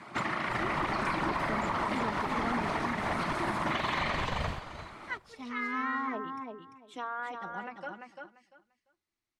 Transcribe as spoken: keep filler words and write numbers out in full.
ใช่ใช่แต่ว่ามันก็